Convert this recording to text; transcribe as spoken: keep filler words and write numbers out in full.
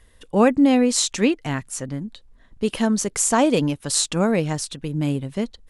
Ordinary street accident becomes exciting if a story has to be made of it.